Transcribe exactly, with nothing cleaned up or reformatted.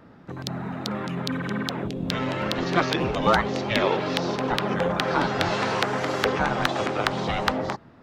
Discussing the black skills.